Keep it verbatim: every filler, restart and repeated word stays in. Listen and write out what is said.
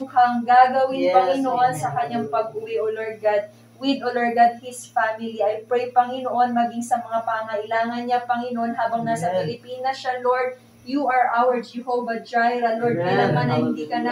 kang gagawin, yes, Panginoon, amen, sa kanyang pag-uwi, O Lord God, with, O Lord God, his family. I pray, Panginoon, maging sa mga pangailangan niya, Panginoon, habang nasa Pilipinas siya, Lord, you are our Jehovah Jireh, Lord, kailangan na hindi ka na